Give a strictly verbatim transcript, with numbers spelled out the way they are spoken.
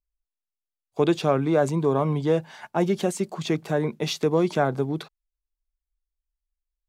خود چارلی از این دوران میگه اگه کسی کوچکترین اشتباهی کرده بود